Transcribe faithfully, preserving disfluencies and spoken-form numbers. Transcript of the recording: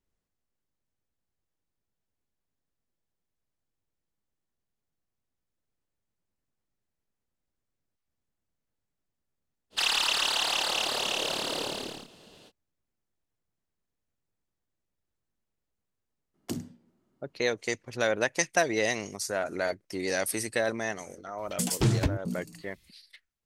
Ok, ok, pues la verdad que está bien, o sea, la actividad física de al menos una hora por día, la verdad que